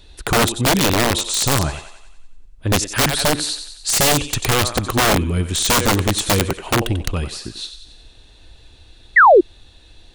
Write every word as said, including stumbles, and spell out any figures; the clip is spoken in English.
caused me a last sigh, and his absence seemed to cast a gloom over several of his favourite halting places.